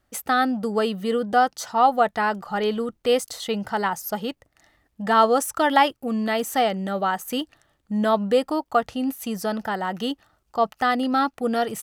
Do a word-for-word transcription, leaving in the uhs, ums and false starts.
स्थान दुवैविरुद्ध छवटा घरेलु टेस्ट शृङ्खलासहित, गावस्करलाई उन्नाइस सय नवासी, नब्बेको कठिन सिजनका लागि कप्तानीमा पुनर्स्थापित गरियो।